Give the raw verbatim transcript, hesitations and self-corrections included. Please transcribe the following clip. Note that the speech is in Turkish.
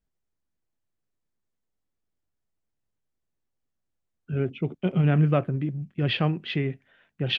Evet, çok ö- önemli zaten bir yaşam şeyi, yaşam